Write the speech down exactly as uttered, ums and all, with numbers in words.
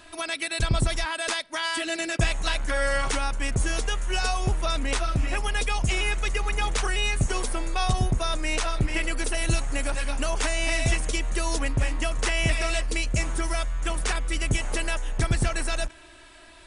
When I get it, I'ma show you how to like ride. Chillin' in the back like girl, drop it to the flow for me. For me. And when I go in for you and your friends, do some more for me. For me. Then you can say, look, nigga, nigga. No hands, just keep doing your dance. Don't let me interrupt. Don't stop till you get enough. Come and show this other.